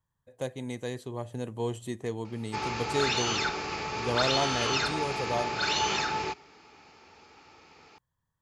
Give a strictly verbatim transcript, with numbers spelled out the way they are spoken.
लगता कि नेताजी सुभाष चंद्र बोस जी थे, वो भी नहीं, तो बचे दो, जवाहरलाल नेहरू जी और सरदार